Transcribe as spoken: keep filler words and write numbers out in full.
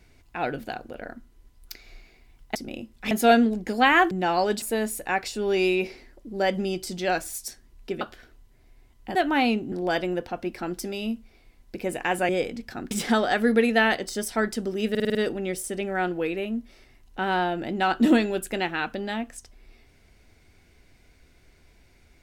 out of that litter. To me. And so I'm glad knowledge of this actually led me to just give up. And that my letting the puppy come to me, because as I did come to tell everybody that, it's just hard to believe it when you're sitting around waiting um, and not knowing what's going to happen next.